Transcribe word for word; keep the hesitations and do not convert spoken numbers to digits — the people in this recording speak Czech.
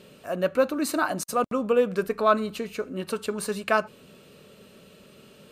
nepletuli se na Enceladu, byly detekovány něco, čo, něco, čemu se říká